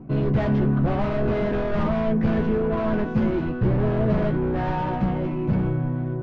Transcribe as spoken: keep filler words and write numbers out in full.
That you call later on cause you wanna say goodnight.